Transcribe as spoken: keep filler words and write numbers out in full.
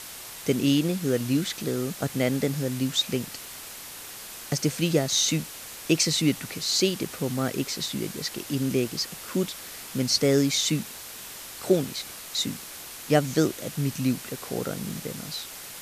Den ene hedder livsglæde, og den anden den hedder livslængde. Altså det er fordi, jeg er syg. Ikke så syg, at du kan se det på mig. Ikke så syg, at jeg skal indlægges akut, men stadig syg. Kronisk syg. Jeg ved, at mit liv bliver kortere end mine venners.